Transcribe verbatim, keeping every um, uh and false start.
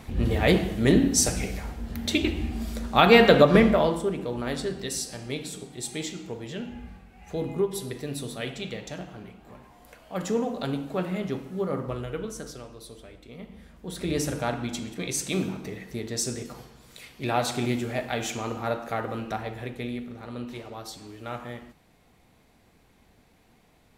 न्याय मिल सकेगा। ठीक है, आगे the government also recognises this and makes special provision for groups with in society date are unequal. और जो लोग अनइक्वल हैं, जो पुअर और vulnerable section of the society हैं, उसके लिए सरकार बीच बीच में स्कीम लाती रहती है। जैसे देखो, इलाज के लिए जो है आयुष्मान भारत कार्ड बनता है, घर के लिए प्रधानमंत्री आवास योजना है,